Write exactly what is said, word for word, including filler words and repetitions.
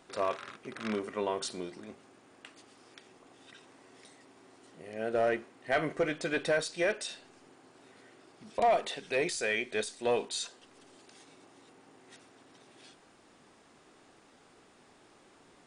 top, you can move it along smoothly. And I haven't put it to the test yet, but they say this floats.